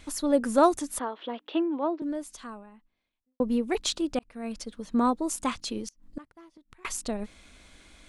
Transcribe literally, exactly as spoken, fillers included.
house will exalt itself like King Waldemar's tower. It will be richly decorated with marble statues, like that at Prasto.